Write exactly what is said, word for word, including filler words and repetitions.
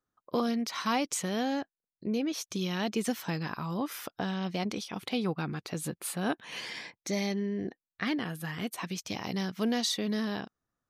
Und heute nehme ich dir diese Folge auf, äh, während ich auf der Yogamatte sitze. Denn einerseits habe ich dir eine wunderschöne